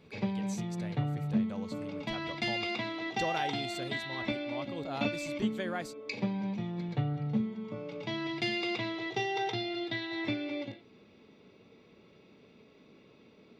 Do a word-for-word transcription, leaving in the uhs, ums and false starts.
and you get sixteen or fifteen dollars for him with tab dot com dot a u. So he's my pick, Michael. Uh, this is Big V Racing.